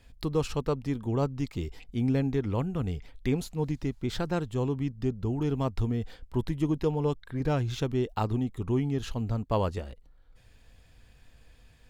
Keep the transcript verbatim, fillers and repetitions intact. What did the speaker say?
সপ্তদশ শতাব্দীর গোড়ার দিকে ইংল্যান্ডের লন্ডনে টেমস নদীতে পেশাদার জলবিদদের দৌড়ের মাধ্যমে প্রতিযোগিতামূলক ক্রীড়া হিসাবে আধুনিক রোয়িংয়ের সন্ধান পাওয়া যায়।